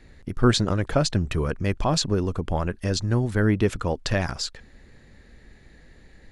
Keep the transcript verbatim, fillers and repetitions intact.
A person unaccustomed to it may possibly look upon it as no very difficult task.